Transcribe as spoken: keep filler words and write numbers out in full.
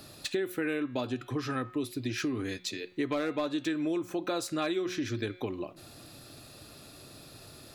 আজকের federal budget ঘোষণার প্রস্তুতি শুরু হয়েছে। এবারের বাজেটের মূল ফোকাস নারী ও শিশুদের কল্যাণ।